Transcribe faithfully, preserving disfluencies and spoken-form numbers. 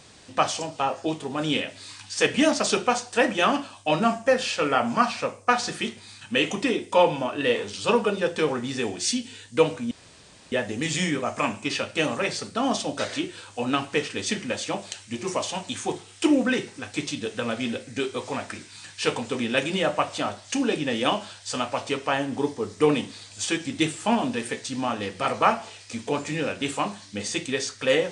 Passons par autre manière. C'est bien, ça se passe très bien, on empêche la marche pacifique, mais écoutez, comme les organisateurs le disaient aussi, donc il y a des mesures à prendre, que chacun reste dans son quartier, on empêche les circulations, de toute façon, il faut troubler la quiétude dans la ville de Conakry. Chers compatriotes, la Guinée appartient à tous les Guinéens, ça n'appartient pas à un groupe donné. Ceux qui défendent effectivement les barbares, qui continuent à la défendre, mais ce qui reste clair,